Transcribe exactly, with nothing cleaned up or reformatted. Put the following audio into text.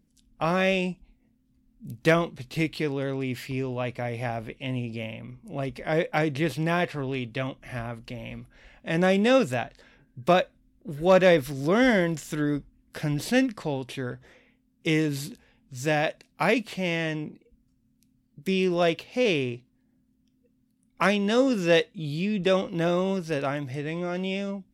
I don't particularly feel like I have any game. Like, I, I just naturally don't have game. And I know that. But what I've learned through consent culture is that I can be like, hey, I know that you don't know that I'm hitting on you,